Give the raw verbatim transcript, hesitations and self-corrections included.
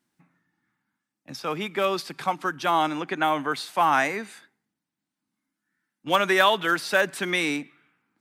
And so he goes to comfort John, and look at now in verse five. One of the elders said to me,